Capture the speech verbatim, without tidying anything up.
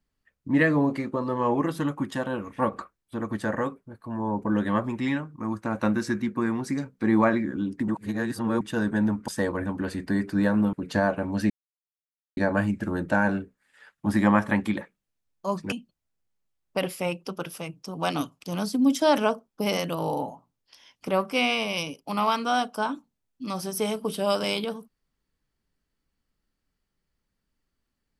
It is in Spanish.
Mira, como que cuando me aburro suelo escuchar el rock. Suelo escuchar rock, es como por lo que más me inclino. Me gusta bastante ese tipo de música, pero igual el tipo de música que se mueve mucho depende un poco. Sé, por ejemplo, si estoy estudiando, escuchar música más instrumental, música más tranquila. Ok, perfecto, perfecto. Bueno, yo no soy mucho de rock, pero creo que una banda de acá, no sé si has escuchado de ellos,